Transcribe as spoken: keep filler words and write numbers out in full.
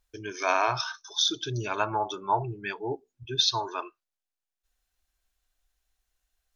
Genevard pour soutenir l'amendement numéro deux cent vingt.